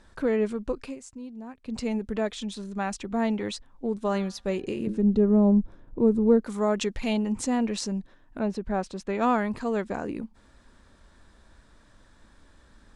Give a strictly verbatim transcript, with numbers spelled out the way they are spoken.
Creative, a bookcase need not contain the productions of the master binders, old volumes by Yves de Rome, or the work of Roger Payne and Sanderson, unsurpassed as they are in color value.